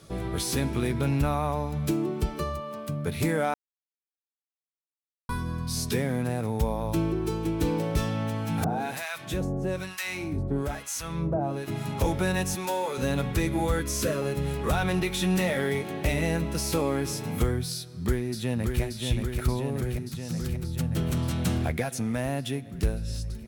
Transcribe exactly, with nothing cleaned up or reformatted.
or simply banal. But here I am, staring at a wall. I have just seven days to write some ballad, hoping it's more than a big word salad. Rhyming dictionary and thesaurus, verse, bridge, and a catchy chorus. I got some magic dust